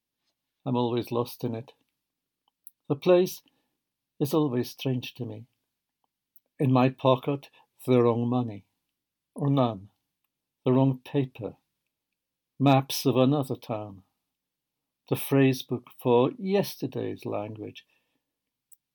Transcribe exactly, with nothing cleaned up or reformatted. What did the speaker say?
I'm always lost in it. The place is always strange to me. In my pocket, the wrong money, or none, the wrong paper, maps of another town, the phrase book for yesterday's language.